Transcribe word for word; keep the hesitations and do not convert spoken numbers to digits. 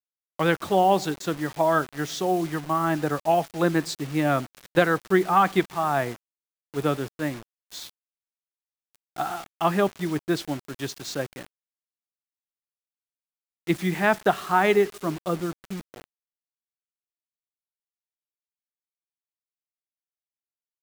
Are there closets of your heart, your soul, your mind that are off limits to Him, that are preoccupied with other things? Uh, I'll help you with this one for just a second. If you have to hide it from other people,